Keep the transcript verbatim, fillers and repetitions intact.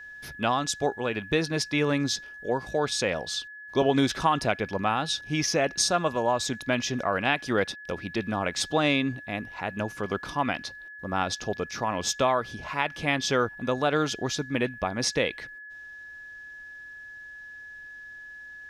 non-sport related business dealings, or horse sales. Global News contacted Lamaze. He said some of the lawsuits mentioned are inaccurate, though he did not explain and had no further comment. Lamaze told the Toronto Star he had cancer and the letters were submitted by mistake.